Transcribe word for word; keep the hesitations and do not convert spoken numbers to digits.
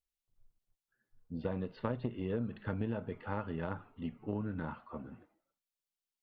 Seine zweite Ehe mit Camilla Beccaria blieb ohne Nachkommen.